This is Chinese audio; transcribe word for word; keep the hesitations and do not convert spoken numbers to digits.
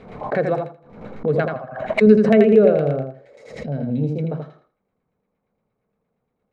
开始吧，我想好了，就是猜一个呃明星吧。